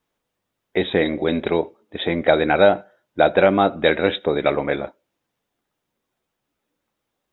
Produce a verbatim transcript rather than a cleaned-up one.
Ese encuentro desencadenará la trama del resto de la novela.